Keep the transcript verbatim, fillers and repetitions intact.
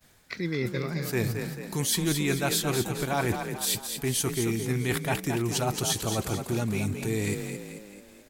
Scrivetelo. Eh. Sì, sì. Consiglio di andarselo a recuperare, penso che nei mercati dell'usato si trova tranquillamente.